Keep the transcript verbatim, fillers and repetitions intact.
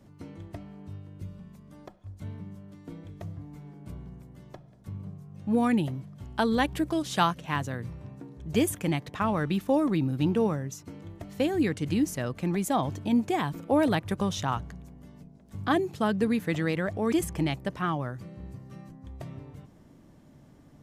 Warning: electrical shock hazard. Disconnect power before removing doors. Failure to do so can result in death or electrical shock. Unplug the refrigerator or disconnect the power.